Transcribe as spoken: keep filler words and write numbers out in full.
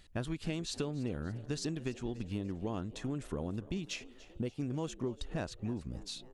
As we came still nearer, this individual began to run to and fro on the beach, making the most grotesque movements.